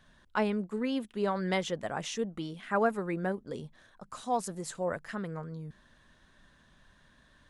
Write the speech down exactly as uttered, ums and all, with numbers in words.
I am grieved beyond measure that I should be, however remotely, a cause of this horror coming on you.